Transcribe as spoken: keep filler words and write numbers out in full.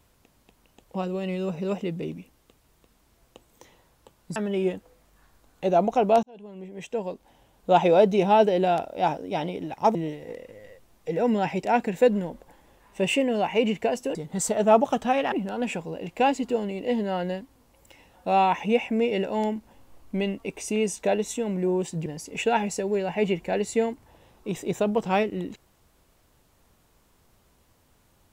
وهذا وين يروح؟ يروح للبيبي. عمليا إذا بقى الباراثيرويد هو مشتغل راح يؤدي هذا إلى يعني العضل الأم راح يتآكل فد نوب، فشنو راح يجي الكالسيتونين. هسه إذا بقت هاي العملية هنا شغلة الكالسيتونين هنا راح يحمي الأم من إكسيس كالسيوم لوس جنسي. إيش راح يسوي؟ راح يجي الكالسيوم يثبط هاي